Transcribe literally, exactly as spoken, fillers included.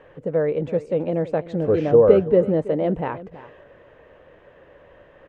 it's a very interesting intersection of, For you know, sure. big business and impact.